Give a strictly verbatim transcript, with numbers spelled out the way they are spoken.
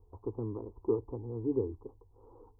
az emberek tölteni az idejüket.